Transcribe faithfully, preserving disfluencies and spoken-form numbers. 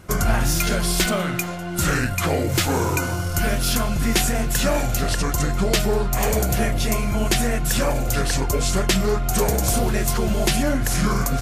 Master Stern, take over. Le chum des Z, yo, Jester take over. Le game on dead, yo, Jester on step le dos. So let's go mon vieux, vieux.